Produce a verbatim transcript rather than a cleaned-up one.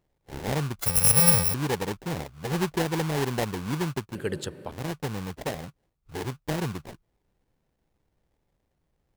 ஆரம்பிச்சு முடிகிற வரைக்கும் அவ்வளவு கேவலமா இருந்த அந்த ஈவெண்ட்டுக்கு கிடைச்ச பாராட்ட நினைச்சா வெறுப்பா இருந்துச்சு.